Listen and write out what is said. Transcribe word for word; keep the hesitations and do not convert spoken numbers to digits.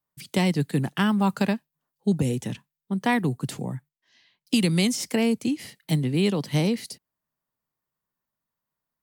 creativiteit we kunnen aanwakkeren, hoe beter. Want daar doe ik het voor. Ieder mens is creatief en de wereld heeft